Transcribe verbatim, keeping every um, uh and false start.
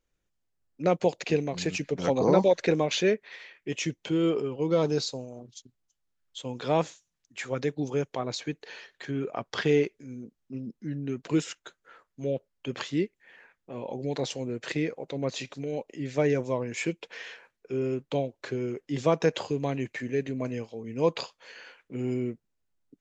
N'importe quel marché, tu peux prendre D'accord. n'importe quel marché et tu peux euh, regarder son, son, son graphe. Tu vas découvrir par la suite que après une, une- une brusque monte de prix, euh, augmentation de prix, automatiquement, il va y avoir une chute. Euh, donc, euh, il va être manipulé d'une manière ou une autre. Euh,